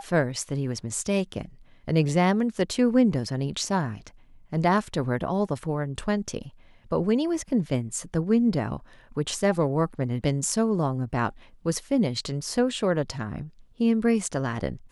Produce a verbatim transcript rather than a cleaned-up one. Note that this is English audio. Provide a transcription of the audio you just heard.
first that he was mistaken, and examined the two windows on each side, and afterward all the four and twenty. But when he was convinced that the window, which several workmen had been so long about, was finished in so short a time, he embraced Aladdin,